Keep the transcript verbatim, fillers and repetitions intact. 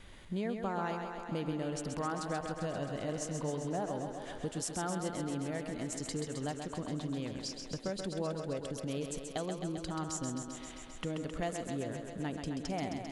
Nearby may be noticed a bronze replica of the Edison Gold Medal, which was founded in the American Institute of Electrical Engineers, the first award of which was made to Elihu Thompson during the present year, nineteen ten.